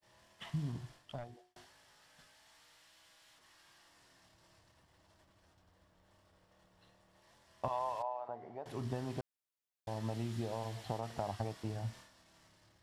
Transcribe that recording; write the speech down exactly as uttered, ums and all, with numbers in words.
Hmm, aynen. اه اه انا جت قدامي كده. آه، ماليزيا، اه اتفرجت على حاجات فيها.